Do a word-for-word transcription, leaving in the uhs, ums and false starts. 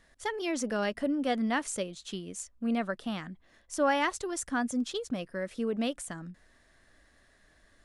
Some years ago I couldn't get enough sage cheese, we never can, so I asked a Wisconsin cheesemaker if he would make some.